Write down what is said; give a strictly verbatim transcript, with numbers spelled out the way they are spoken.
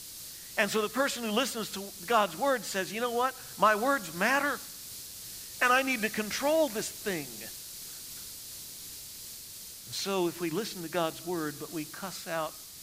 And so the person who listens to God's word says, you know what? My words matter, and I need to control this thing. So if we listen to God's word, but we cuss out